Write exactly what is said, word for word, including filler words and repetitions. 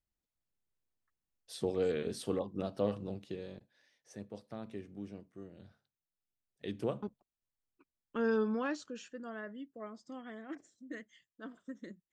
sur, euh, sur l'ordinateur. Donc, euh, c'est important que je bouge un peu, hein. Et toi? Euh, moi, ce que je fais dans la vie, pour l'instant, rien. Non.